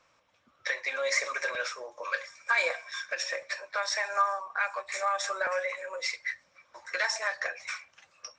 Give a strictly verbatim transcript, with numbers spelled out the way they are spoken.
treinta y uno de diciembre terminó su convenio. Ah, ya, perfecto. Entonces no ha continuado sus labores en el municipio. Gracias, alcalde.